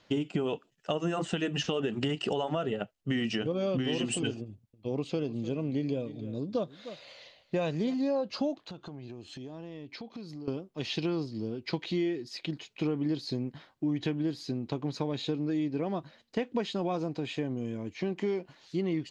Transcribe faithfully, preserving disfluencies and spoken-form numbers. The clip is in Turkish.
Geyik yok. Adını yanlış söylemiş olabilirim. Geyik olan var ya, büyücü. Yo, yo, doğru Büyücümsü. söyledin. Doğru söyledin canım, Lilia olmalı da. Ya Lilia çok takım hero'su, yani çok hızlı, aşırı hızlı, çok iyi skill tutturabilirsin, uyutabilirsin, takım savaşlarında iyidir ama tek başına bazen taşıyamıyor ya. Çünkü yine yüksek